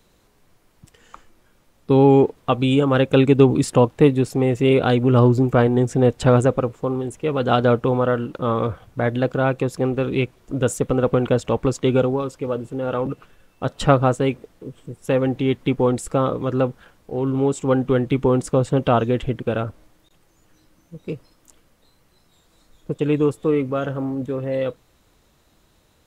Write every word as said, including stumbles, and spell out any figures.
तो अभी हमारे कल के दो स्टॉक थे जिसमें से आईबुल हाउसिंग फाइनेंस ने अच्छा खासा परफॉर्मेंस किया। बजाज ऑटो हमारा बैड लग रहा कि उसके अंदर एक दस से पंद्रह पॉइंट का स्टॉप लॉस टेकर हुआ, उसके बाद इसने अराउंड अच्छा खासा एक सेवेंटी एट्टी पॉइंट्स का मतलब ऑलमोस्ट वन ट्वेंटी पॉइंट्स का उसने टारगेट हिट करा। ओके, तो चलिए दोस्तों एक बार हम जो है